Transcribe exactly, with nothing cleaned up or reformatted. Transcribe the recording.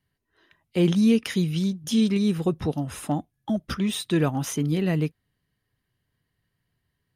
Elle y écrivit dix livres pour enfants, en plus de leur enseigner la lecture.